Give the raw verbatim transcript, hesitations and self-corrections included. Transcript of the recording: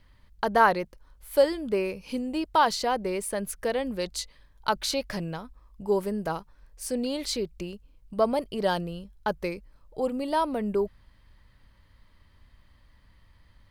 ਅਧਾਰਿਤ ਫ਼ਿਲਮ ਦੇ ਹਿੰਦੀ ਭਾਸ਼ਾ ਦੇ ਸੰਸਕਰਣ ਵਿੱਚ ਅਕਸ਼ੈ ਖੰਨਾ, ਗੋਵਿੰਦਾ, ਸੁਨੀਲ ਸ਼ੈੱਟੀ, ਬਮਨ ਇਰਾਨੀ ਅਤੇ ਉਰਮਿਲਾ ਮਾਤੋਂਡਕਰ